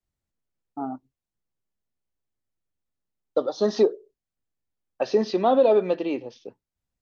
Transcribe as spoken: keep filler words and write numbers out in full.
آه. طب اسينسيو، اسينسيو ما بيلعب بمدريد هسه؟